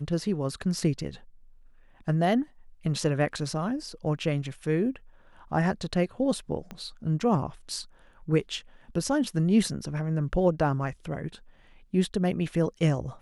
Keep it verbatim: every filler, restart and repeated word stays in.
as he was conceited. And then, instead of exercise or change of food, I had to take horse balls and draughts, which, besides the nuisance of having them poured down my throat, used to make me feel ill.